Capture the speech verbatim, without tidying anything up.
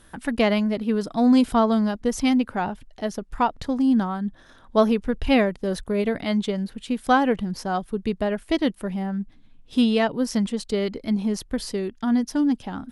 not forgetting that he was only following up this handicraft as a prop to lean on while he prepared those greater engines which he flattered himself would be better fitted for him. He yet was interested in his pursuit on its own account.